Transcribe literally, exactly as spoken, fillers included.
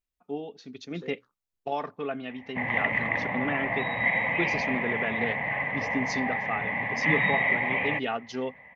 o Sì. semplicemente porto la mia vita in viaggio, no, secondo me anche queste sono delle belle distinzioni da fare, perché se io porto la mia vita in viaggio